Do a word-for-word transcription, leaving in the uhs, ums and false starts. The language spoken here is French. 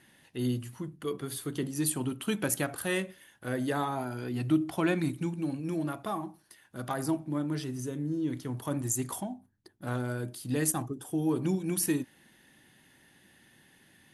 Et du coup, ils pe- peuvent se focaliser sur d'autres trucs parce qu'après, euh, il y a, il y a d'autres problèmes et que nous, nous, nous, on n'a pas, hein. Euh, par exemple, moi, moi, j'ai des amis euh, qui ont le problème des écrans, euh, qui laissent un peu trop. Nous, nous, c'est